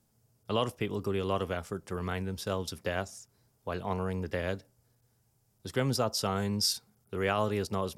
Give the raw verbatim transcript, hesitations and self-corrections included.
A lot of people go to a lot of effort to remind themselves of death while honouring the dead. As grim as that sounds, the reality is not as